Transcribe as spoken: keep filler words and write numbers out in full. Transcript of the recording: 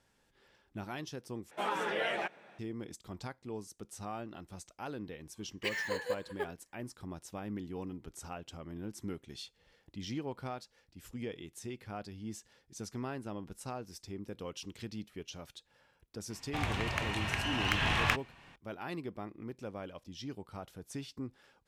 Nach Einschätzung Thema ist kontaktloses Bezahlen an fast allen der inzwischen deutschlandweit mehr als eins Komma zwei Millionen Bezahlterminals möglich. Die Girocard, die früher E C-Karte hieß, ist das gemeinsame Bezahlsystem der deutschen Kreditwirtschaft. Das System gerät allerdings zunehmend unter Druck, weil einige Banken mittlerweile auf die Girocard verzichten